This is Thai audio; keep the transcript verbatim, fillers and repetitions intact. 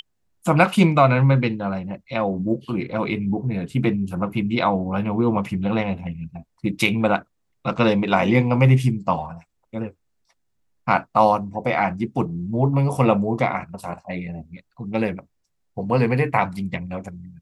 สำนักพิมพ์ตอนนั้นมันเป็นอะไรนะ L Book หรือ แอล เอ็น Book เนี่ยที่เป็นสำนักพิมพ์ที่เอาไลท์โนเวลมาพิมพ์แรกๆในไทยนะคือเจ๊งไปละแล้วก็เลยมีหลายเรื่องก็ไม่ได้พิมพ์ต่อนะก็เลยขาดตอนพอไปอ่านญี่ปุ่นมูดมันก็คนละมูดกับอ่านภาษาไทยอะไรอย่างเงี้ยคุณก็เลยแบบผมก็เลยไม่ได้ตามจริงจังแล้วจัง